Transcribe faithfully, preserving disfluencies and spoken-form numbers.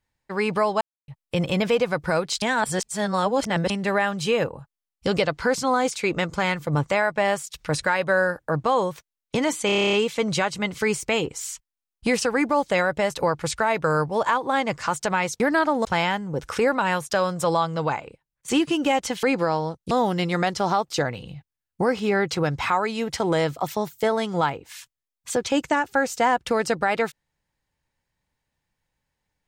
Cerebral Way, an innovative approach to around you. You'll get a personalized treatment plan from a therapist, prescriber, or both in a safe and judgment-free space. Your Cerebral therapist or prescriber will outline a customized You're Not Alone plan with clear milestones along the way, so you can get to Cerebral alone in your mental health journey. We're here to empower you to live a fulfilling life. So take that first step towards a brighter